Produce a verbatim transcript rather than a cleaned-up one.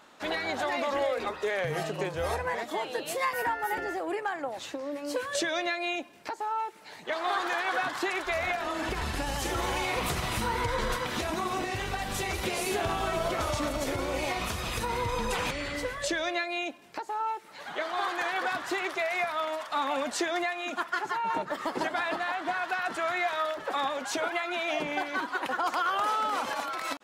춘향이 정도로 예, 유축되죠. 그러면 그것도 춘향이로 한번 해주세요. 우리말로. 춘향이. 춘향이 다섯 영혼을 바칠게요. 영혼을 바칠게요. 춘향이 다섯 영혼을 바칠게요. 어, 춘향이 다섯 제발 날 받아줘요. 어, 춘향이.